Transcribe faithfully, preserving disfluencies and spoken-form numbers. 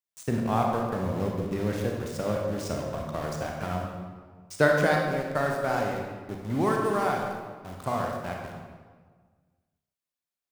It's an offer from a local dealership or sell it yourself on cars dot com. Start tracking your car's value with your garage on cars dot com.